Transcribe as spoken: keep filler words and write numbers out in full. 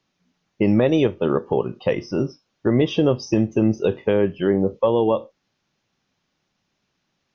In many of the reported cases, remission of symptoms occurred during the follow-up